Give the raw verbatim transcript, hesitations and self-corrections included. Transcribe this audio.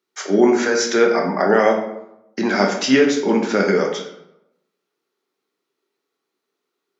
Fronfeste am Anger inhaftiert und verhört.